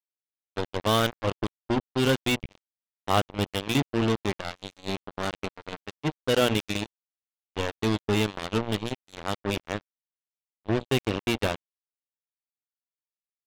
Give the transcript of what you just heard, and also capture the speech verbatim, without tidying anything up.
نوجوان اور کچھ خوبصورت بھی تھی، ہاتھ میں جنگلی پھولوں کی ڈالی لیے کمار کے گھر سے اس طرح نکلی جیسے اس کو یہ معلوم نہیں کہ یہاں کوئی ہے۔ منہ سے کہتی جاتی